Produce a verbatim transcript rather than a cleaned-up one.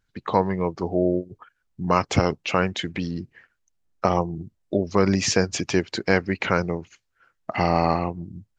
becoming of the whole matter, trying to be um overly sensitive to every kind of um